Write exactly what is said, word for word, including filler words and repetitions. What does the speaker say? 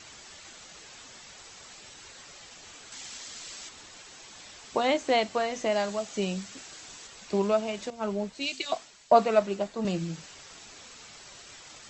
Puede ser, puede ser algo así. ¿Tú lo has hecho en algún sitio o te lo aplicas tú mismo?